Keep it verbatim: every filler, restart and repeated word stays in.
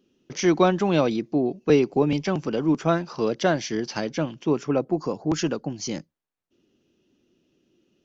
至关重要一步，为国民政府的入川和战时财政做出了不可忽视的贡献。